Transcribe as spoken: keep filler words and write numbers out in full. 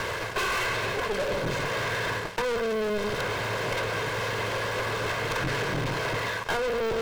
Um, um,